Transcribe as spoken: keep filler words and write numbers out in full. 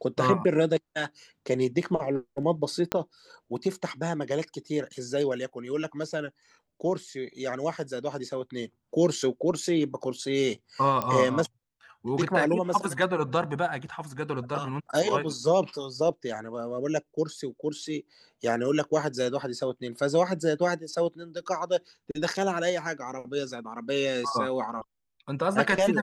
كنت احب اه الرياضه كده، كان يديك معلومات بسيطه وتفتح بها مجالات كتير. ازاي؟ وليكن يقول لك مثلا كرسي، يعني واحد زائد واحد يساوي اتنين، كرسي وكرسي يبقى كرسيين. اه آه اه مثلا يديك وكنت اكيد معلومه حافظ مثلا. جدول الضرب بقى، اكيد حافظ جدول الضرب من اه وانت ايوه صغير. بالظبط بالظبط، يعني ب- بقول لك كرسي وكرسي، يعني يقول لك واحد زائد واحد يساوي اتنين، فاذا واحد زائد واحد يساوي اتنين دي قاعده تدخلها على اي حاجه، عربيه زائد عربيه اه يساوي عربيه. انت قصدك هتفيدك هكذا.